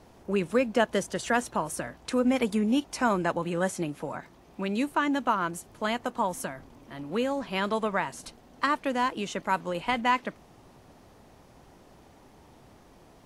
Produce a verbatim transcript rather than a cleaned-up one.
We've rigged up this distress pulsar to emit a unique tone that we'll be listening for. When you find the bombs, plant the pulsar, and we'll handle the rest. After that, you should probably head back to...